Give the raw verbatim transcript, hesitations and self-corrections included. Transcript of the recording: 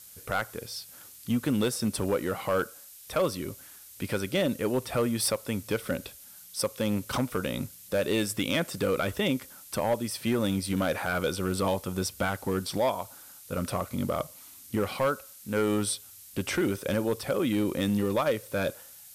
practice. You can listen to what your heart tells you, because again, it will tell you something different, something comforting that is the antidote, I think, to all these feelings you might have as a result of this backwards law that I'm talking about. Your heart knows the truth, and it will tell you in your life that